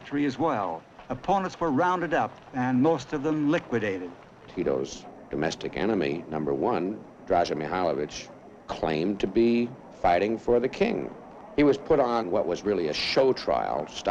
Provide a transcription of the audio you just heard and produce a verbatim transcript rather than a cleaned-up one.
Tree as well. Opponents were rounded up and most of them liquidated. Tito's domestic enemy, number one, Draza Mihailovich, claimed to be fighting for the king. He was put on what was really a show trial.